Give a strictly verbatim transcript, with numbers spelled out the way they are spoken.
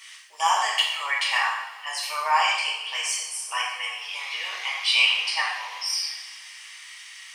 Lalitpur town has variety of places like many Hindu and Jain temples.